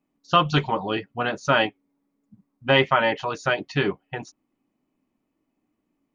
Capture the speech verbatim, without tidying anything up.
Subsequently, when it sank, they financially sank too, hence